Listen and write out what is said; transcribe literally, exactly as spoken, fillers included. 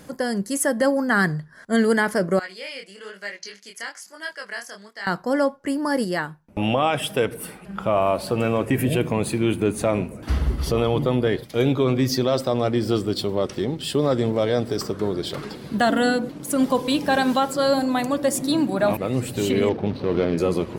închisă de un an. În luna februarie, edilul Vergil Chițac spunea că vrea să mute acolo primăria. Mă aștept ca să ne notifice Consiliul Județean să ne mutăm de aici. În condițiile astea analizez de ceva timp și una din variante este douăzeci și șapte. Dar uh, sunt copii care învață în mai multe schimburi. Dar nu știu și... eu cum se organizează